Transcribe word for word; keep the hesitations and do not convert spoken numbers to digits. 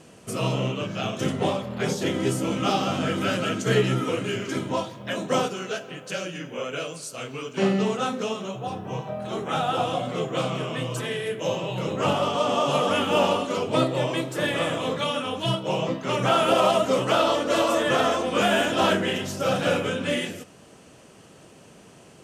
It's all about to walk. I shake this old life and I trade it for new. To walk. And brother, let me tell you what else I will do. Lord, I'm gonna walk, walk around, walk around your big table, walk around, around, walk, walk your big table. Gonna walk, walk around, walk around, around when I reach the heavenly.